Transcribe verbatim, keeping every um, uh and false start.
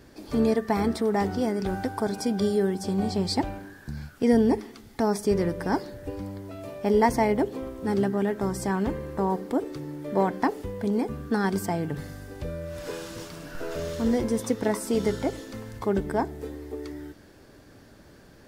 ഇനി ഒരു പാൻ ചൂടാക്കി അതിലോട്ട് കുറച്ച് ഗീ ഒഴിച്ചതിന് ശേഷം ഇതൊന്ന് ടോസ്റ്റ് ചെയ്തെടുക്കുക. എല്ലാ സൈഡും നല്ലപോലെ ടോസ്റ്റ് ആവണം, ടോപ്പ്, ബോട്ടം, പിന്നെ നാല് സൈഡും ഒന്ന് ജസ്റ്റ് പ്രസ് ചെയ്തിട്ട് കൊടുക്കുക.